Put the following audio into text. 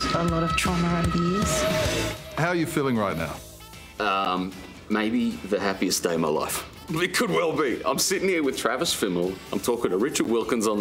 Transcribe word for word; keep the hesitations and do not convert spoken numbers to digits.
A lot of trauma over the years. How are you feeling right now? Um, maybe the happiest day of my life. It could well be. I'm sitting here with Travis Fimmel. I'm talking to Richard Wilkins on